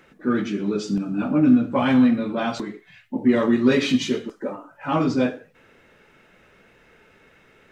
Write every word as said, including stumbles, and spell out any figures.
Encourage you to listen in on that one. And then finally, the last week will be our relationship with God. How does that